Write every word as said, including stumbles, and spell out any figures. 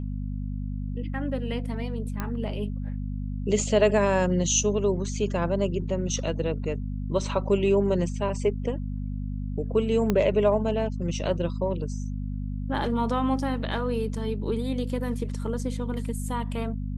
الحمد لله تمام، انتي عاملة ايه؟ لسه راجعة من الشغل وبصي تعبانة جدا مش قادرة بجد. بصحى كل يوم من الساعة ستة وكل يوم بقابل عملاء فمش قادرة خالص. لا، الموضوع متعب قوي. طيب قوليلي كده، انتي بتخلصي شغلك الساعة كام؟